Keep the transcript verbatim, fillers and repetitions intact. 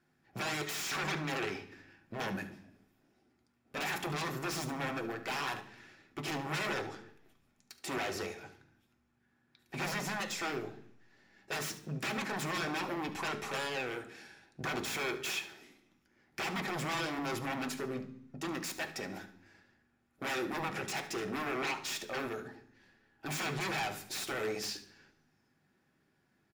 Very extraordinary moment. But I have to believe that this is the moment where God became real to Isaiah. Because isn't it true that God becomes real not when we pray a prayer or go to church? God becomes real in those moments where we didn't expect him, where we were protected, we were watched over. I'm sure you have stories